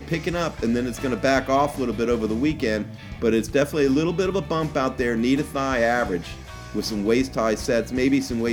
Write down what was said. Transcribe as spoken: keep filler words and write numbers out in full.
picking up, and then it's going to back off a little bit over the weekend, but it's definitely a little bit of a bump out there. Knee to thigh average with some waist high sets, maybe some waist